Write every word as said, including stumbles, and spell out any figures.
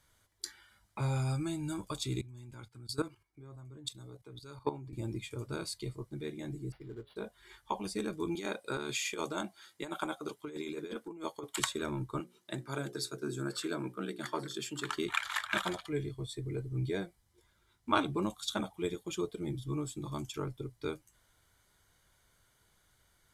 A, Men nom ochaylik mening dardimizni. Bu yoqdan birinchi navbatda biza home degandik shu yoqda, scaffoldni bergandik esinglarda bo'lsa. Xohlasanglar bunga e, shu yoqdan yana qanaqadir qulayliklar berib, uni yoqqa o'tkazishinglar mumkin. Ya'ni parametr sifatida jo'natishinglar mumkin, lekin hozircha shunchaki qanaqa qulaylik qo'shsak bo'ladi bunga. Mayli, buni hech qanaqa qulaylik qo'shib o'tirmaymiz. Buni shundoq ham chiroyli turibdi.